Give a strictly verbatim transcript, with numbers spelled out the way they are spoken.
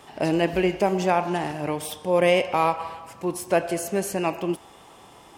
Nebyly tam žádné rozpory a v podstatě jsme se na tom